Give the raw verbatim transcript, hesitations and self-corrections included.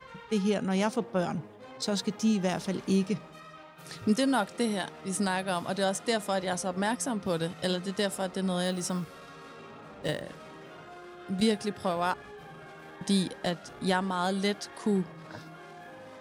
det her, når jeg får børn, så skal de i hvert fald ikke. Men det er nok det her, vi snakker om, og det er også derfor, at jeg er så opmærksom på det, eller det er derfor, at det er noget, jeg ligesom øh, virkelig prøver, fordi at jeg meget let kunne